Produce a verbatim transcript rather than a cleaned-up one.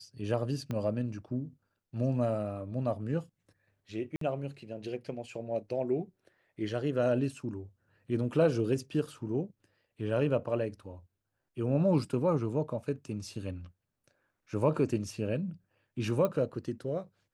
Et Jarvis me ramène du coup mon, euh, mon armure. J'ai une armure qui vient directement sur moi dans l'eau et j'arrive à aller sous l'eau. Et donc là, je respire sous l'eau et j'arrive à parler avec toi. Et au moment où je te vois, je vois qu'en fait, tu es une sirène. Je vois que tu es une sirène et je vois qu'à côté de toi,